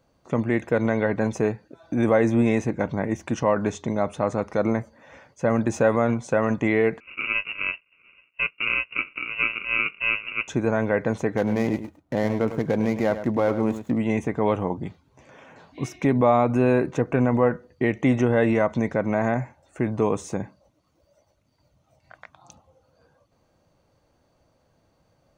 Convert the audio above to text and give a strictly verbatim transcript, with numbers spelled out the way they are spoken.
Complete करना है guidance से, रिवाइज़ भी यहीं से करना है, इसकी शॉर्ट लिस्टिंग आप साथ साथ कर लें। सेवेंटी सेवन, सेवेंटी एट अच्छी तरह गाइडेंस से करने, एंगल पे करने की आपकी बायोकेमिस्ट्री भी यहीं से कवर होगी। उसके बाद चैप्टर नंबर एटी जो है ये आपने करना है फिरदौस से।